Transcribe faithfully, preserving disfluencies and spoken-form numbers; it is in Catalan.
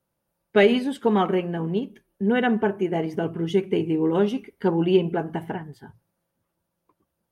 Països com el Regne Unit no eren partidaris del projecte ideològic que volia implantar França.